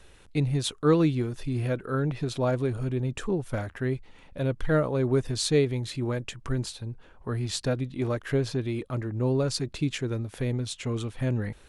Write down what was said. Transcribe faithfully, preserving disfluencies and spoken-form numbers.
In his early youth, he had earned his livelihood in a tool factory, and apparently with his savings he went to Princeton, where he studied electricity under no less a teacher than the famous Joseph Henry.